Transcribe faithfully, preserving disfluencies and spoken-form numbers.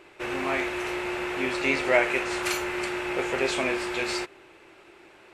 You might use these brackets, but for this one it's just